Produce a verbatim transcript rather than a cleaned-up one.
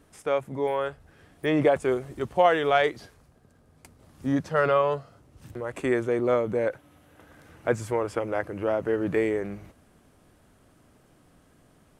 stuff going. Then you got your, your party lights you turn on. My kids, they love that. I just wanted something I can drive every day and